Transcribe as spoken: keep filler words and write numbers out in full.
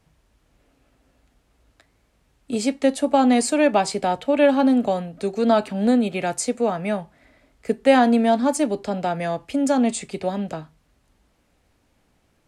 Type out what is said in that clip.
이십 대 초반에 술을 마시다 토를 하는 건 누구나 겪는 일이라 치부하며 그때 아니면 하지 못한다며 핀잔을 주기도 한다.